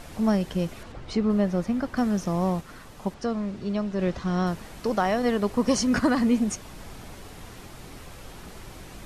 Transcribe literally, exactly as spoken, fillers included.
자꾸만 이렇게 곱씹으면서 생각하면서 걱정 인형들을 다 또 나연이를 놓고 계신 건 아닌지.